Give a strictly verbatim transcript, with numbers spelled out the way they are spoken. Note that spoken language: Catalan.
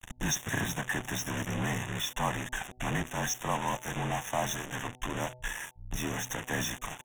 Després d'aquest esdeveniment històric, la planeta es troba en una fase de ruptura geoestratègica.